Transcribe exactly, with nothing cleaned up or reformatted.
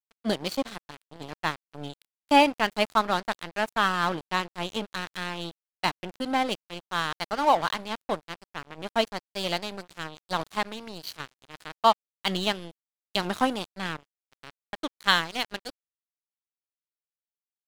เหมือนไม่ใช่ผ่าตัดเลยแล้วกันตรงนี้เช่นการใช้ความร้อนจากอัลตราซาวด์หรือการใช้ เอ็ม อาร์ ไอ แบบเป็นคลื่นแม่เหล็กไฟฟ้าแต่ก็ต้องบอกว่าอันนี้ผลการศึกษามันไม่ค่อยชัดเจนและในเมืองไทยเราแทบไม่มีใช้นะคะก็อันนี้ยังยังไม่ค่อยแนะนำนะคะสุดท้ายเนี่ยมันก็